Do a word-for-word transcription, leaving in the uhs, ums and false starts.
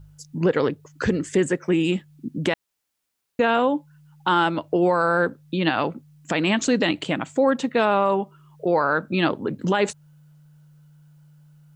literally couldn't physically get to go, um, or, you know, financially they can't afford to go, or, you know, life